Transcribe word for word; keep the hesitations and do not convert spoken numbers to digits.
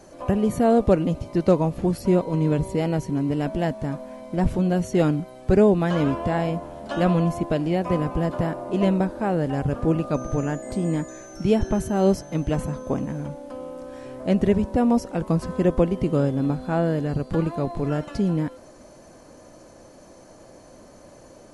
Realizado por el Instituto Confucio, Universidad Nacional de La Plata, la Fundación Pro Humane Vitae, la Municipalidad de La Plata y la Embajada de la República Popular China, días pasados en Plaza Ascuénaga. Entrevistamos al consejero político de la Embajada de la República Popular China